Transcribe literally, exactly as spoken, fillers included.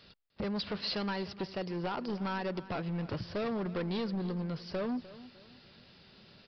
Temos profissionais especializados na área de pavimentação, urbanismo, iluminação.